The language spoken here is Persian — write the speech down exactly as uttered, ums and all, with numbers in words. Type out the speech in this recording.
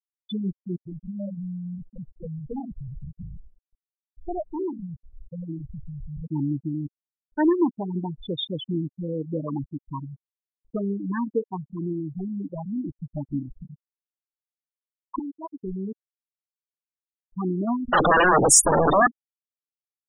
و نه مثلا بچه شش ماه که دراماتیک کنه چون مرد قهرمانی هایی در این اتفاق می‌افتد. همینطور همینان بقرار استعداد